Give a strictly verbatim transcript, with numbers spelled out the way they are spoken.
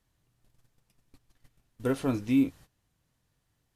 preference دي